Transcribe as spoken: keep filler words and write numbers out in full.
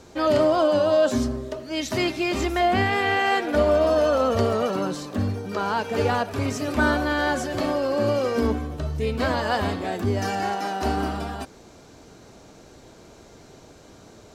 Δυστυχισμένος μακριά απ' της μάνας μου την αγκαλιά.